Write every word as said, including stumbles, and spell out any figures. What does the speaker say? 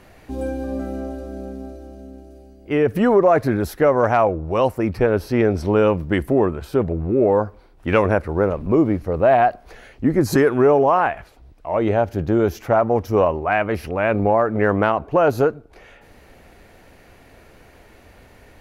If you would like to discover how wealthy Tennesseans lived before the Civil War, you don't have to rent a movie for that. You can see it in real life. All you have to do is travel to a lavish landmark near Mount Pleasant.